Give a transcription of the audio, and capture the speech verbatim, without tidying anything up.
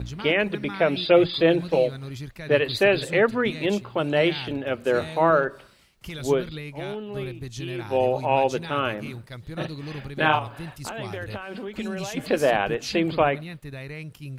began to become so sinful that it says every inclination of their heart was only evil all the time. Now, I think there are times we can relate to that. It seems like